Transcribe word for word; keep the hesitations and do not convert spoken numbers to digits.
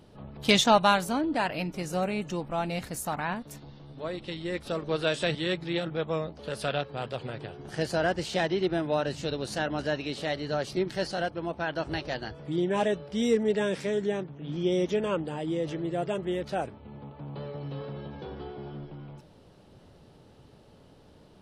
کشاورزان در انتظار جبران خسارت. وایی که یک سال گذشته یک ریال به ما خسارت پرداخت نکرد. خسارت شدیدی به وارد شده و سرمازدگی شدید داشتیم، خسارت به ما پرداخت نکردن. بیمه رو دیر میدن، خیلی هم یه نم نه یه میدادن بهتر.